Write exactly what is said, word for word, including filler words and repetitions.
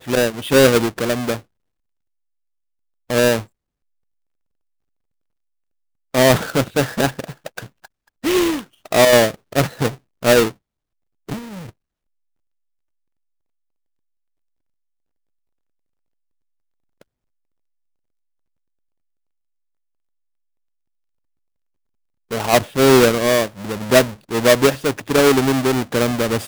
افلام مشاهد والكلام ده. اه اه اه ايوه. حرفيا اه ده بجد، وبقى بيحصل كتير اوي اليومين دول الكلام ده، بس